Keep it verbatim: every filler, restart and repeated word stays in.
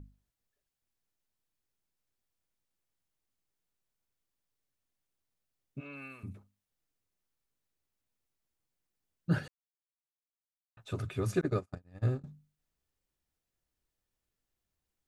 うん。ちょっと気をつけてくださいね。